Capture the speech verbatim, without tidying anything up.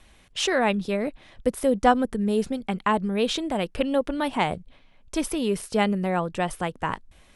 Sure, I'm here, but so dumb with amazement and admiration that I couldn't open my head. To see you standing there all dressed like that.